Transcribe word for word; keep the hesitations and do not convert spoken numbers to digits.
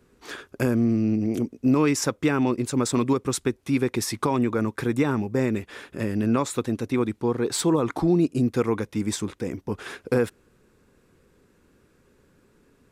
Um, noi sappiamo, insomma, sono due prospettive che si coniugano, crediamo bene, eh, nel nostro tentativo di porre solo alcuni interrogativi sul tempo. Eh,